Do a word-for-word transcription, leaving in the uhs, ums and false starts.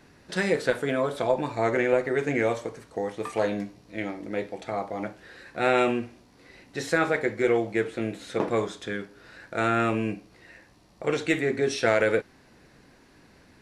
Except for, you know, it's all mahogany like everything else, with of course the flame, you know, the maple top on it. Um, just sounds like a good old Gibson supposed to. Um, I'll just give you a good shot of it.